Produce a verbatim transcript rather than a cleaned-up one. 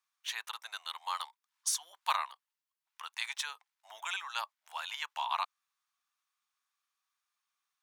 ക്ഷേത്രത്തിന്റെ നിർമ്മാണം സൂപ്പറാണ്, പ്രത്യേകിച്ച് മുകളിലുള്ള വലിയ പാറ.